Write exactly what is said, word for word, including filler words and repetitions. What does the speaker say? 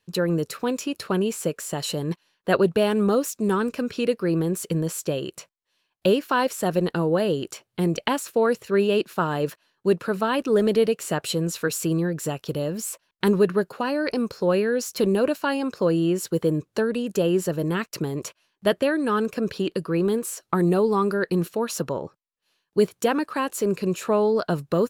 during the twenty twenty-six session that would ban most non-compete agreements in the state. A five seven oh eight and S four three eight five would provide limited exceptions for senior executives and would require employers to notify employees within thirty days of enactment that their non-compete agreements are no longer enforceable. With Democrats in control of both